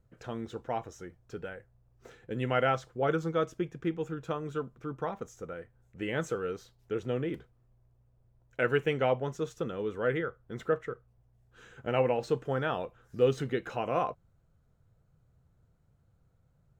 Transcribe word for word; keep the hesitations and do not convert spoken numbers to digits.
tongues or prophecy today. And you might ask, why doesn't God speak to people through tongues or through prophets today? The answer is, there's no need. Everything God wants us to know is right here in Scripture. And I would also point out, those who get caught up